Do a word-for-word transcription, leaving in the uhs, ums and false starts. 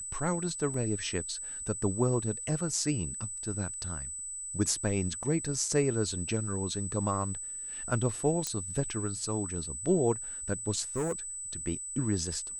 proudest array of ships that the world had ever seen up to that time, with Spain's greatest sailors and generals in command, and a force of veteran soldiers aboard that was thought to be irresistible.